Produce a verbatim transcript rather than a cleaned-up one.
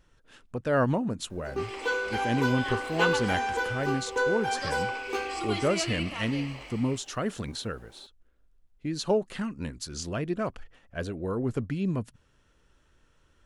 But there are moments when, if anyone performs an act of kindness towards him, or does him any the most trifling service, his whole countenance is lighted up, as it were, with a beam of